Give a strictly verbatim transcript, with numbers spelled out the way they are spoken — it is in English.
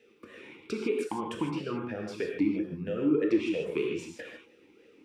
Tickets are twenty-nine pounds fifty with no additional fees.